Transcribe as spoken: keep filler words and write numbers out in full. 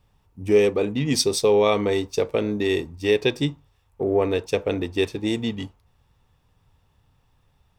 joyeɓal ɗiɗi so sowamai capanɗe jeetati wona capanɗe jeetati e ɗiɗi.